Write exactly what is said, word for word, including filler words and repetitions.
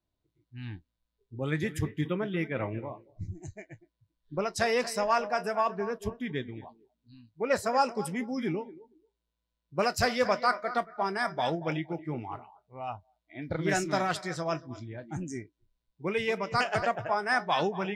बोले जी छुट्टी तो मैं लेकर आऊंगा। बोला अच्छा एक सवाल का जवाब दे दे, छुट्टी दे दूंगा। बोले सवाल कुछ भी पूछ लो। बोला अच्छा ये बता कटप्पा ने बाहुबली को क्यों मारा? वाह, ये अंतरराष्ट्रीय सवाल पूछ लिया जी। बोले ये बता कटप्पा ने बाहुबली